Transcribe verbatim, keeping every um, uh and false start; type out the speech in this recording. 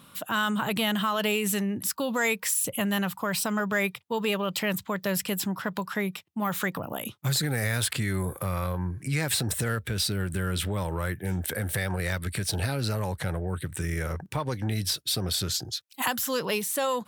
Um, again, holidays and school breaks, and then, of course, summer break, we'll be able to transport those kids from Cripple Creek more frequently. I was going to ask you, um, you have some therapists that are there as well, right? And, and family advocates. And how does that all kind of work if the uh, public needs some assistance? Absolutely. So